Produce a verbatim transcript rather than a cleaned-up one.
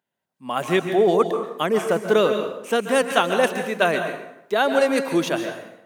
माझे पोट आणि सत्र सध्या चांगल्या स्थितीत आहेत, त्यामुळे मी खुश आहे.